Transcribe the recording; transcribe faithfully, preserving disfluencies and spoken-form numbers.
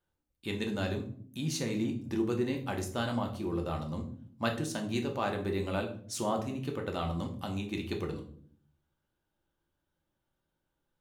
എന്നിരുന്നാലും, ഈ ശൈലി ധ്രുപദിനെ അടിസ്ഥാനമാക്കിയുള്ളതാണെന്നും മറ്റു സംഗീത പാരമ്പര്യങ്ങളാൽ സ്വാധീനിക്കപ്പെട്ടതാണെന്നും അംഗീകരിക്കപ്പെടുന്നു.